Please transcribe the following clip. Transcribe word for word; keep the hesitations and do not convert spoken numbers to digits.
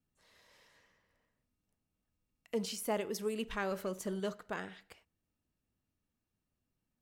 And she said it was really powerful to look back